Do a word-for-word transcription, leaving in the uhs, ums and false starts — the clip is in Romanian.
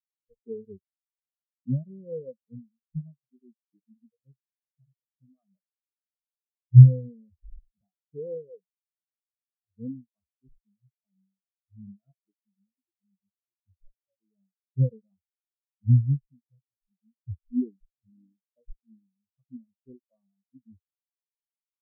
Iar în cealaltă direcție, în direcție personală, dacă avem aspectul ăsta minunat de cuvântul de Dumnezeu, cărora Dumnezeu să fie și să fie acel ca